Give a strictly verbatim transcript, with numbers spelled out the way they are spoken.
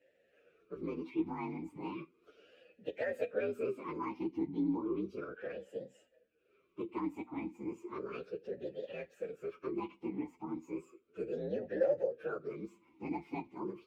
military violence there. The consequences are likely to be more regional crises. The consequences are likely to be the absence of collective responses to the new global problems that affect all of